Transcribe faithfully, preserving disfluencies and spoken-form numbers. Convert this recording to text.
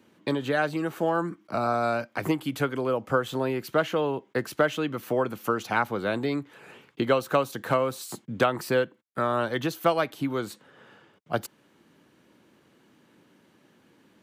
in a Jazz uniform. Uh, I think he took it a little personally, especially, especially before the first half was ending. He goes coast to coast, dunks it. Uh, it just felt like he was... A t-